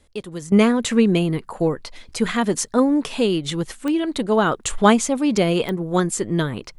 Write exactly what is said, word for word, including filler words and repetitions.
It was now to remain at court, to have its own cage with freedom to go out twice every day and once at night.